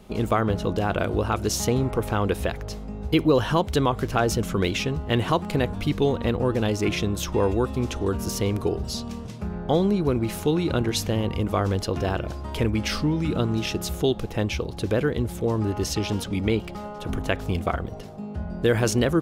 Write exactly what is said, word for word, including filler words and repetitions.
environmental data will have the same profound effect. It will help democratize information and help connect people and organizations who are working towards the same goals. Only when we fully understand environmental data can we truly unleash its full potential to better inform the decisions we make to protect the environment. There has never